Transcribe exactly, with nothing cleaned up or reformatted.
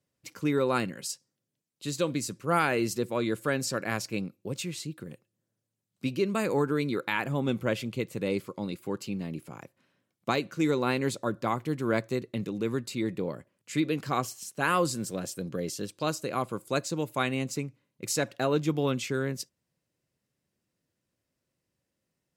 clear aligners. Just don't be surprised if all your friends start asking, what's your secret? Begin by ordering your at-home impression kit today for only fourteen ninety-five. Byte clear aligners are doctor-directed and delivered to your door. Treatment costs thousands less than braces, plus they offer flexible financing, accept eligible insurance,